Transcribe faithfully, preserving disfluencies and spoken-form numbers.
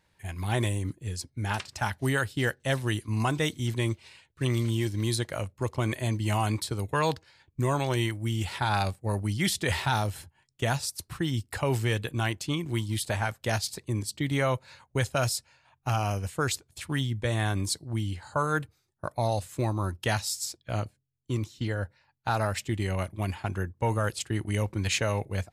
And my name is Matt Tack. We are here every Monday evening, bringing you the music of Brooklyn and beyond to the world. Normally we have, or we used to have guests pre-COVID nineteen. We used to have guests in the studio with us. Uh, the first three bands we heard are all former guests uh, in here at our studio at one hundred Bogart Street. We opened the show with